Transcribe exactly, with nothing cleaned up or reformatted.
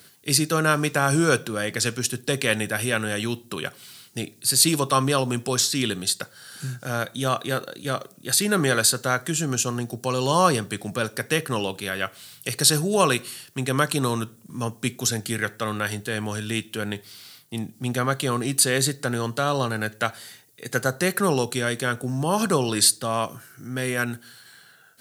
ei siitä ole enää mitään hyötyä eikä se pysty tekemään niitä hienoja juttuja, niin se siivotaan mieluummin pois silmistä. Mm. Ja, ja, ja, ja siinä mielessä tämä kysymys on niin kuin paljon laajempi kuin pelkkä teknologia ja ehkä se huoli, minkä mäkin olen nyt, mä oon pikkusen kirjoittanut näihin teemoihin liittyen, niin, niin minkä mäkin olen itse esittänyt on tällainen, että, että tämä teknologia ikään kuin mahdollistaa meidän